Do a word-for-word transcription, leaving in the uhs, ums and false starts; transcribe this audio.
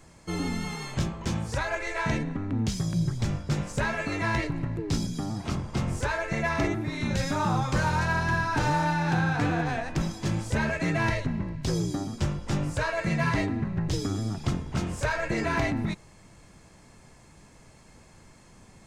Saturday night, Saturday night, Saturday night, feeling alright. Saturday night, Saturday night, Saturday night.